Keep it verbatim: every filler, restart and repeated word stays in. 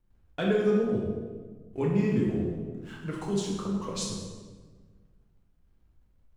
I know them all, or nearly all, and of course you'll come across them.